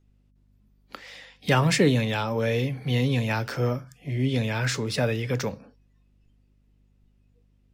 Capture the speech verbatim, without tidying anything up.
杨氏影芽为绵影芽科鱼影芽属下的一个种。